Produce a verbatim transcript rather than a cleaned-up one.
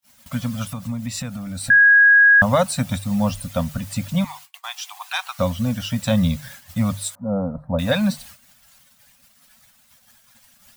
Причем, потому что вот мы беседовали с инновацией, то есть вы можете там прийти к ним и понимать, что вот это должны решить они. И вот э, лояльность